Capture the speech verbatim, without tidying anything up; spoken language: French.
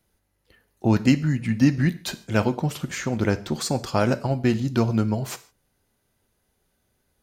Au début du débute la reconstruction de la tour centrale embellie d'ornements f.